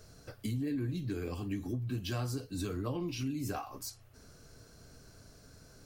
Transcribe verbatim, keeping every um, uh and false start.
Il est le leader du groupe de jazz The Lounge Lizards.